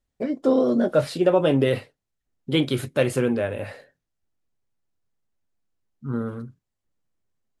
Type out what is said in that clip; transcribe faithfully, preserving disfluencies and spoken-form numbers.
割となんか不思議な場面で元気振ったりするんだよね。うん。